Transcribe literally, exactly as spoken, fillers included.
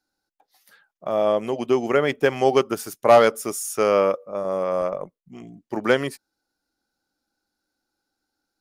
а, много дълго време и те могат да се справят с а, а, проблемни